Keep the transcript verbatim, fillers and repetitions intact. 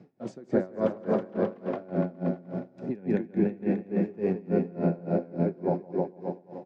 That's okay. I love that. Uh, you know, you're good.